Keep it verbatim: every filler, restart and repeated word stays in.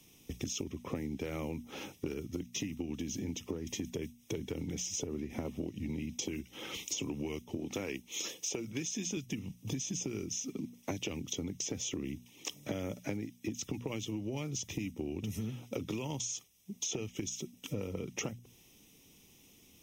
They can sort of crane down. The the keyboard is integrated. They they don't necessarily have what you need to sort of work all day. So this is a this is a adjunct, an accessory, uh, and it, it's comprised of a wireless keyboard, mm-hmm. a glass surfaced uh, track